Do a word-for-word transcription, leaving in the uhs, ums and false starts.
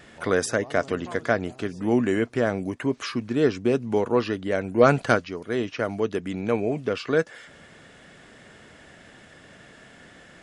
کڵێسای کاتۆلیکەکانی کردووە و لەوێ پێیان گوتووە پش و درێژ بێت بۆ ڕۆژێک یان دوان تا جێوڕێیەکیان بۆ دەبیننەوە و دەشڵێت